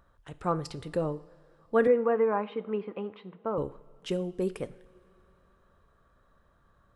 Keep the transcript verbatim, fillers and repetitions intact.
I promised him to go, wondering whether I should meet an ancient beau, Joe Bacon.